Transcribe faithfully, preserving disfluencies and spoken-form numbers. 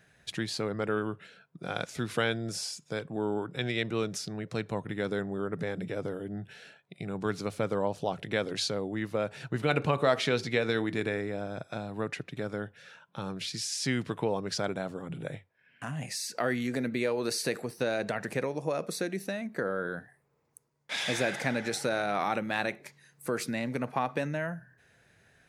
So I met her uh, through friends that were in the ambulance, and we played poker together, and we were in a band together, and you know, birds of a feather all flock together. So we've uh, we've gone to punk rock shows together. We did a, uh, a road trip together. Um, she's super cool. I'm excited to have her on today. Nice. Are you going to be able to stick with uh, Doctor Kittle the whole episode, do you think, or is that kind of just an automatic first name going to pop in there?